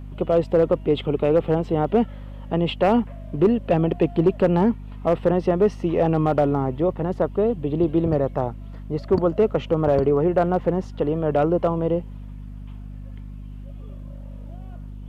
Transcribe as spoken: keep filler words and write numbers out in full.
आपके पास इस तरह का पेज खुल जाएगा फ्रेंड्स। यहाँ पे इंस्टा बिल पेमेंट पे क्लिक करना है और फ्रेंड्स यहाँ पे सी ए नंबर डालना है, जो फ्रेंड्स आपके बिजली बिल में रहता है, जिसको बोलते हैं कस्टमर आईडी, वही डालना फ्रेंड्स। चलिए मैं डाल देता हूँ मेरे।